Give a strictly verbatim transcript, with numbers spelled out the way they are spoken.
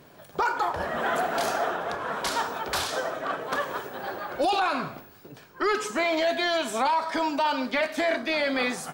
Ulan üç bin yedi yüz rakımdan getirdiğimiz